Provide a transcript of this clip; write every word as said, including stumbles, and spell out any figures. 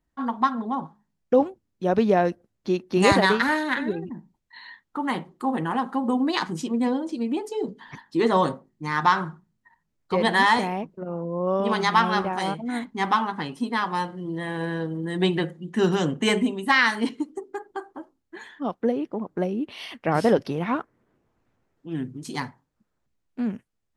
đóng băng đúng không? Đúng. Giờ bây giờ chị chị guess Ngàn lại nào, đi. à Cái gì? à câu này câu phải nói là câu đố mẹo thì chị mới nhớ, chị mới biết chứ. Chị biết rồi, nhà băng. Công nhận Chính đấy. xác Nhưng mà luôn, nhà băng hay là đó. phải, nhà băng là phải khi nào mà ờ, mình được thừa hưởng tiền thì mới ra chứ. Hợp lý, cũng hợp lý. Rồi tới lượt chị đó. Ừ, chị à. Ừ.